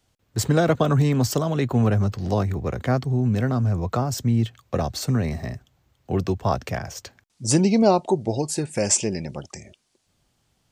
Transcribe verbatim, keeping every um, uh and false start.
بسم اللہ الرحمن الرحیم، السلام علیکم ورحمۃ اللہ وبرکاتہ۔ میرا نام ہے وقاص میر اور آپ سن رہے ہیں اردو پوڈ کاسٹ۔ زندگی میں آپ کو بہت سے فیصلے لینے پڑتے ہیں،